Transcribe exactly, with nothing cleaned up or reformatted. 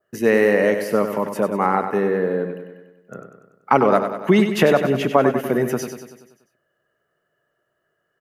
ex forze armate. Allora, qui c'è la principale differenza